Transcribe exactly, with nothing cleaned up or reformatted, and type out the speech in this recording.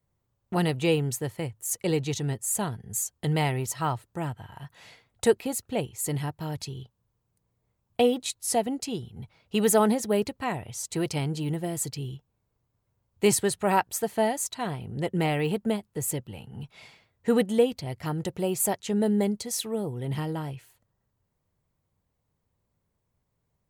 one of James the Fifth's illegitimate sons and Mary's half-brother, took his place in her party. Aged seventeen, he was on his way to Paris to attend university. This was perhaps the first time that Mary had met the sibling, who would later come to play such a momentous role in her life.